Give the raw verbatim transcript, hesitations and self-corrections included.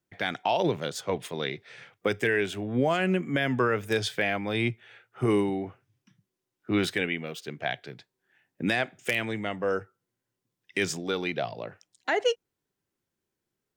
on all of us, hopefully. But there is one member of this family who, who is going to be most impacted. And that family member is Lily Dollar. I think